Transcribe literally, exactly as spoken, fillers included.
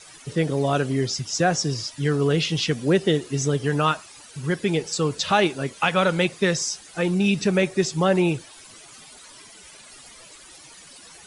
I think a lot of your success is your relationship with it is like, you're not gripping it so tight. Like, I got to make this, I need to make this money.